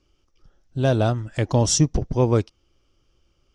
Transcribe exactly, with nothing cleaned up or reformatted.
La lame est conçue pour provoquer